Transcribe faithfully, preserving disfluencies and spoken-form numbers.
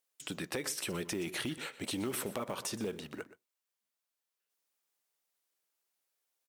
des textes qui ont été écrits, mais qui ne font pas partie de la Bible.